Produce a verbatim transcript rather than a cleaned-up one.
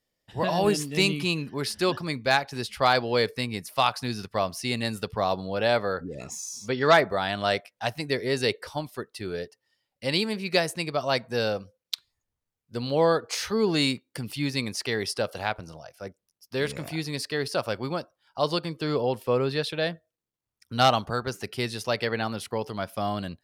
We're always then, thinking then you... we're still coming back to this tribal way of thinking. It's Fox News is the problem, C N N's the problem, whatever. Yes. But you're right, Brian. Like, I think there is a comfort to it. And even if you guys think about like the the more truly confusing and scary stuff that happens in life, like there's yeah. confusing and scary stuff. Like we went, I was looking through old photos yesterday, not on purpose. The kids just like every now and then scroll through my phone and